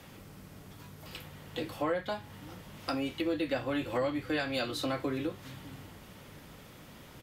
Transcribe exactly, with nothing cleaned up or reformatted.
তে ঘৰ এটা আমি ইতিমধ্যে গাহৰি ঘৰৰ বিষয়ে আমি আলোচনা কৰিলোঁ